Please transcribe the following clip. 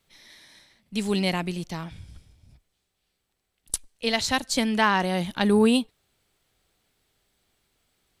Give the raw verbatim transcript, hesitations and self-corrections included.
di vulnerabilità. E lasciarci andare a Lui